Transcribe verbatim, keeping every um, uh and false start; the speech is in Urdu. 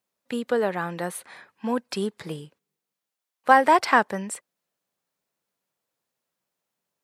people around us more deeply. While that happens,